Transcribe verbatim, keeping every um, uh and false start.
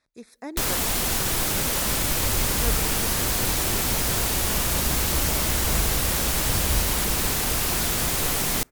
If anybody